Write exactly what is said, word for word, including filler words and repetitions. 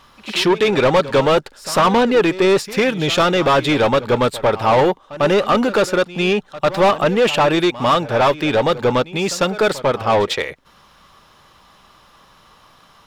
Shooting રમતગમત સામાન્ય રીતે સ્થિર નિશાનેબાજી રમતગમત સ્પર્ધાઓ અને અંગકસરતની અથવા અન્ય શારીરિક માંગ ધરાવતી રમતગમતની સંકર સ્પર્ધાઓ છે.